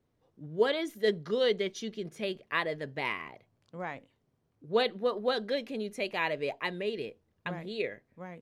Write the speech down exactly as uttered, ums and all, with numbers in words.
what is the good that you can take out of the bad? Right. What what what good can you take out of it? I made it. I'm right. here. Right.